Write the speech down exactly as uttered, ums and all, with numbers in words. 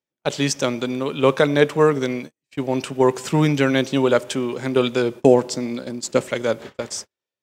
at least on the no local network. Then if you want to work through internet, you will have to handle the ports and, and stuff like that. That's